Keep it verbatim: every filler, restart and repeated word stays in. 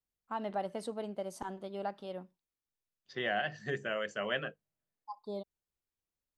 Ah, me parece súper interesante, yo la quiero. Sí, ah, está, está buena. La quiero.